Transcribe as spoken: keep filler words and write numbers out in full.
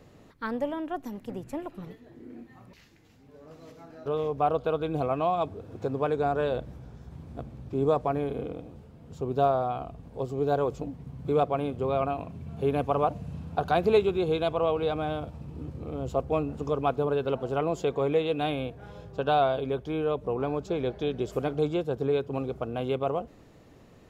आंदोलन धमकी देछन लोकमाने बारह तेरह दिन हेलान केन्दुपाली गाँव में पीवा पानी सुविधा असुविधा अच्छू पीवा पानी जोगाण हो ना पार्बार आर कहीं जदि हो ना पार्बा बोली आम सरपंच मध्यम जो पचारू से कहले जे नाई सेटा इलेक्ट्रिक प्रोब्लेम अच्छे इलेक्ट्रिक डिस्कनेक्ट हो तुमके पानी नहीं जाई पार्बार।